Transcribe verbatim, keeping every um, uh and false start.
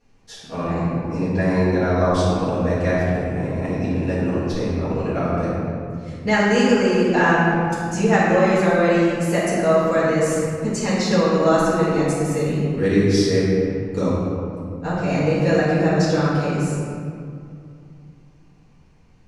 Um, anything that I lost, I'm going back after it, man. I ain't leaving nothing on the table. I want it all back. Now, legally, um, do you have lawyers already set to go for this potential lawsuit against the city? Ready, set, go. Okay, and they feel like you have a strong case?